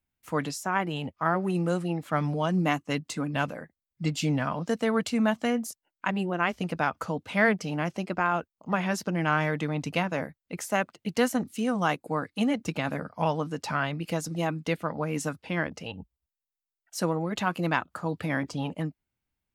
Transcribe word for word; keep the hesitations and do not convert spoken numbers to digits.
for deciding, are we moving from one method to another? Did you know that there were two methods? I mean, when I think about co-parenting, I think about what my husband and I are doing together, except it doesn't feel like we're in it together all of the time because we have different ways of parenting. So when we're talking about co-parenting and